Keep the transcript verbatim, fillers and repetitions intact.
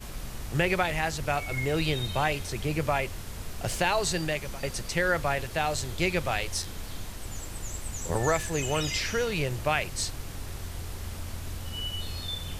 A megabyte has about a million bytes, a gigabyte, a thousand megabytes, a terabyte, a thousand gigabytes, or roughly one trillion bytes.